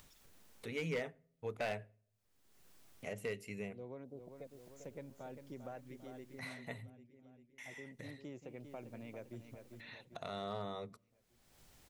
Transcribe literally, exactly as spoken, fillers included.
तो यही है, होता है ऐसे चीजें। लोगों ने तो सेकंड पार्ट की बात भी की, लेकिन आई डोंट थिंक कि सेकंड पार्ट बनेगा भी। आ,